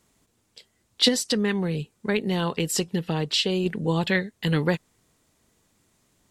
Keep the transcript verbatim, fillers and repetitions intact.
Just a memory. Right now it signified shade, water, and a record.